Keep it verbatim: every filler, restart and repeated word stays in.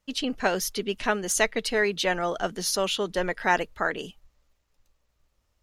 teaching post to become the Secretary-General of the Social Democratic Party.